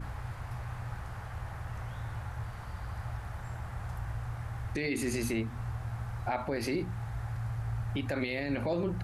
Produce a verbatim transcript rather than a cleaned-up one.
Sí, sí, sí, sí. Ah, pues sí. Y también juegos